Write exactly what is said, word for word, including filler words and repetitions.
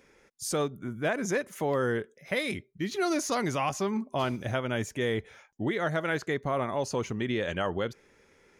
So that is it for, hey, did you know this song is awesome on Have a Nice Gay? We are Have a Nice Gay Pod on all social media and our website.